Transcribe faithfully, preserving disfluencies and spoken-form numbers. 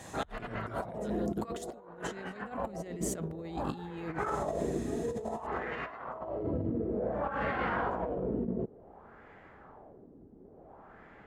Ну как что, мы же байдарку взяли с собой и...